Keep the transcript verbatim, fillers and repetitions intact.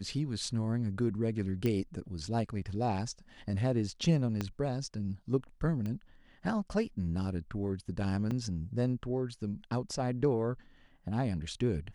He was snoring a good regular gait that was likely to last, and had his chin on his breast and looked permanent. Hal Clayton nodded towards the diamonds and then towards the outside door, and I understood.